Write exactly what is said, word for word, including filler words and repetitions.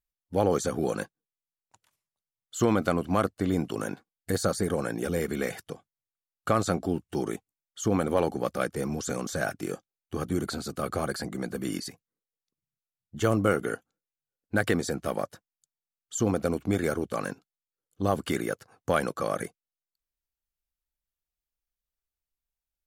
Valoisa huone. Suomentanut Martti Lintunen, Esa Sironen ja Leevi Lehto. Kansankulttuuri, Suomen valokuvataiteen museon säätiö, tuhatyhdeksänsataakahdeksankymmentäviisi. John Berger, Näkemisen tavat. Suomentanut Mirja Rutanen. Love-kirjat, painokaari.